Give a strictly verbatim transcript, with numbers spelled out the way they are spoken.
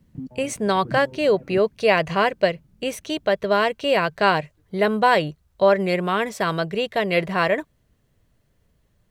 इस नौका के उपयोग के आधार पर इसकी पतवार के आकार, लंबाई और निर्माण सामग्री का निर्धारण